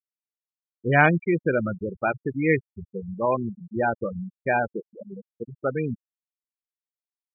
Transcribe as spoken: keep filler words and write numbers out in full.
E anche se la maggior parte di esse sono donne avviate al mercato e allo sfruttamento